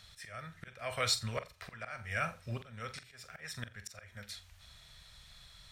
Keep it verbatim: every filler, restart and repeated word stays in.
Ozean wird auch als Nordpolarmeer oder Nördliches Eismeer bezeichnet.